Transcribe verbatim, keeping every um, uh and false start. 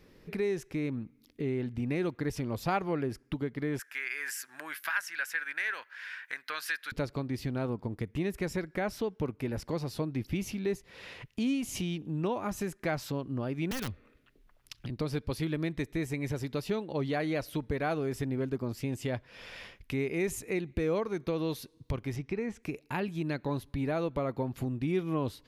¿Crees que el dinero crece en los árboles? ¿Tú que crees que es muy fácil hacer dinero? Entonces tú estás condicionado con que tienes que hacer caso porque las cosas son difíciles y si no haces caso no hay dinero. Entonces posiblemente estés en esa situación o ya hayas superado ese nivel de conciencia que es el peor de todos, porque si crees que alguien ha conspirado para confundirnos